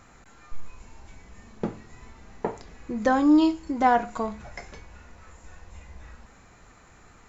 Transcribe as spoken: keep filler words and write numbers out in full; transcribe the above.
донни дарко